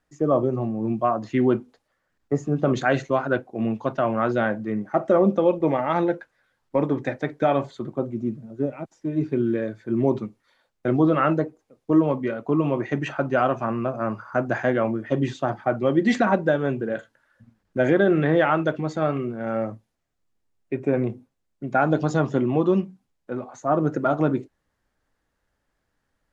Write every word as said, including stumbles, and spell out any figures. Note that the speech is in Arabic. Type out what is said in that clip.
صلة بينهم وبين بعض، في ود، تحس ان انت مش عايش لوحدك ومنقطع ومنعزل عن الدنيا. حتى لو انت برضه مع اهلك برضه بتحتاج تعرف صداقات جديدة، غير عكس ايه في ال- في المدن. المدن عندك كله ما بي... كله ما بيحبش حد يعرف عن عن حد حاجة، او ما بيحبش يصاحب حد، ما بيديش لحد امان بالاخر. ده غير ان هي عندك مثلا آه، ايه تاني، انت عندك مثلا في المدن الاسعار بتبقى اغلى